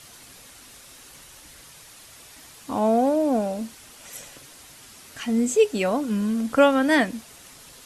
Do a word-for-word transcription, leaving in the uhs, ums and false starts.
어, 간식이요? 음, 그러면은